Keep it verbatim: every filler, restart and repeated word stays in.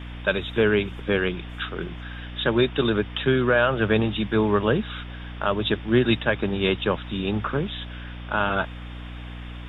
That is very, very true. So we've delivered two rounds of energy bill relief, uh, which have really taken the edge off the increase. Uh,